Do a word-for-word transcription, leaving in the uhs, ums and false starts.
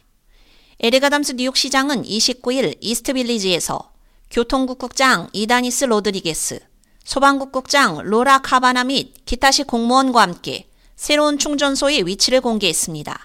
에릭 아담스 뉴욕 시장은 이십구일 이스트빌리지에서 교통국국장 이다니스 로드리게스, 소방국국장 로라 카바나 및 기타시 공무원과 함께 새로운 충전소의 위치를 공개했습니다.